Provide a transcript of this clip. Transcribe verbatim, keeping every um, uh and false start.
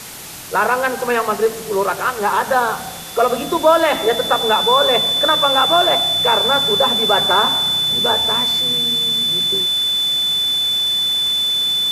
Larangan sembahyang maghrib sepuluh rakaat nggak ada. Kalau begitu boleh, ya tetap nggak boleh. Kenapa nggak boleh? Karena sudah dibatas, dibatasi. Gitu.